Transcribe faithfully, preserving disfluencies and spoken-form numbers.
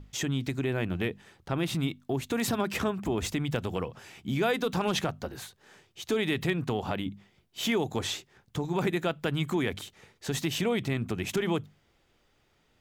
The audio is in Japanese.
一緒にいてくれないので、試しにお一人様キャンプをしてみたところ、意外と楽しかったです。一人でテントを張り、火を起こし、特売で買った肉を焼き、そして広いテントで一人ぼっち。